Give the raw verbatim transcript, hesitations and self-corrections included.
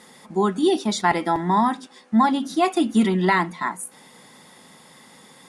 بوردی کشور دانمارک مالکیت گرینلند هست.